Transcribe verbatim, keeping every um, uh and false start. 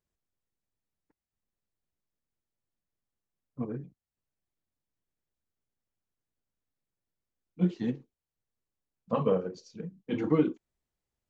Ouais. Ok. Ah bah, stylé. Et du coup,